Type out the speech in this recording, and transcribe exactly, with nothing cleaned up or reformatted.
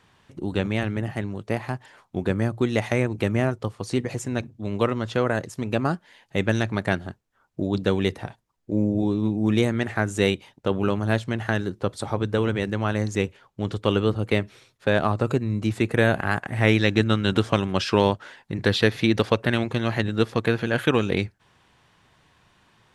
وجميع المنح المتاحة وجميع كل حاجة وجميع التفاصيل، بحيث انك بمجرد ما تشاور على اسم الجامعة هيبان لك مكانها ودولتها و... وليها منحة ازاي. طب ولو ملهاش منحة، طب صحاب الدولة بيقدموا عليها ازاي ومتطلباتها كام. فأعتقد ان دي فكرة ع- هايلة جدا نضيفها للمشروع. انت شايف في اضافات تانية ممكن الواحد يضيفها كده في الاخر ولا ايه؟